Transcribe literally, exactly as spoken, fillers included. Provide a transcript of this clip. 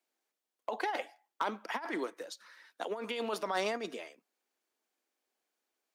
Okay, I'm happy with this. That one game was the Miami game.